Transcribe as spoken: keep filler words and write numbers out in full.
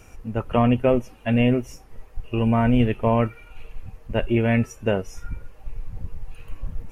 The Chronicles Annales Romani record the events thus.